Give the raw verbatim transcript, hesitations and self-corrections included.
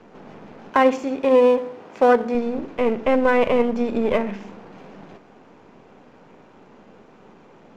I C A, four D, and M I N D E F.